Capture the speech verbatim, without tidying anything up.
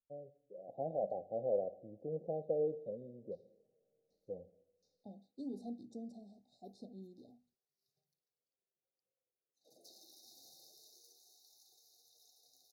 嗯，还好吧，还好吧，比中餐稍微便宜一点。对。哦，印度餐比中餐还还便宜一点。